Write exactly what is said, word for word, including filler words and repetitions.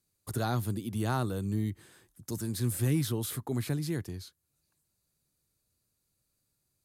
gedragen van de idealen nu tot in zijn vezels vercommercialiseerd is.